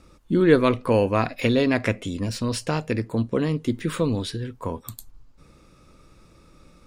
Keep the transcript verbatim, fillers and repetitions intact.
Julia Volkova e Lena Katina sono state le componenti più famose del coro.